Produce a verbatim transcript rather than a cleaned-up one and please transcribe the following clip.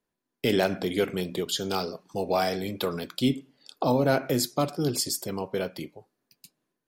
El anteriormente opcional Mobile Internet Kit ahora es parte del sistema operativo.